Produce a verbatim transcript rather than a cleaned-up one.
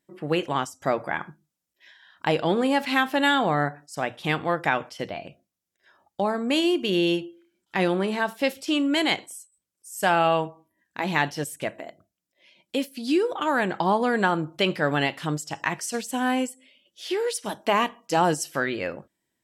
weight loss program. I only have half an hour, so I can't work out today. Or maybe I only have fifteen minutes, so I had to skip it. If you are an all or none thinker when it comes to exercise, here's what that does for you.